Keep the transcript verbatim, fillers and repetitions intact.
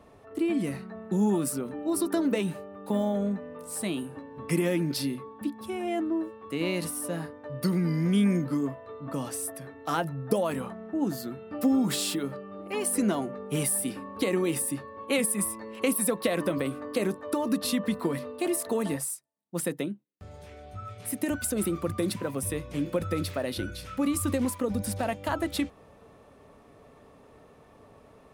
Trilha. Uso. Uso também. Com. Sem. Grande. Pequeno. Terça. Domingo. Gosto. Adoro. Uso. Puxo. Esse não. Esse. Quero esse. Esses. Esses eu quero também. Quero todo tipo e cor. Quero escolhas. Você tem? Se ter opções é importante pra você, é importante para a gente. Por isso temos produtos para cada tipo.